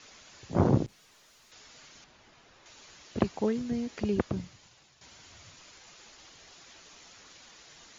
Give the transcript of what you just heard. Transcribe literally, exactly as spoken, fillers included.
Прикольные клипы.